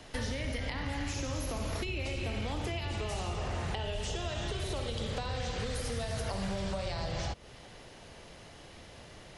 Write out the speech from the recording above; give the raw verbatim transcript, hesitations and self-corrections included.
De R M Show sont priés de monter à bord. R M Show et tout son équipage vous souhaitent un bon voyage.